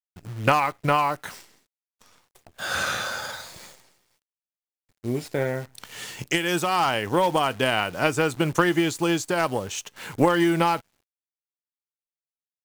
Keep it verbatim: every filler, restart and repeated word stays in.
Knock, knock. Who's there? It is I, Robot Dad, as has been previously established. Were you not